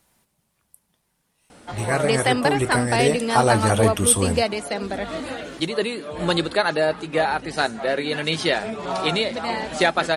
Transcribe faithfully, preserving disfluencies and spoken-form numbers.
Desember sampai dengan tanggal dua puluh tiga Desember. Jadi tadi menyebutkan ada tiga artisan dari Indonesia. Ini benar. Siapa saja?